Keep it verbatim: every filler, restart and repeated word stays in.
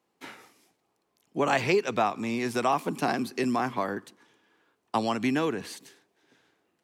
What I hate about me is that oftentimes in my heart, I want to be noticed.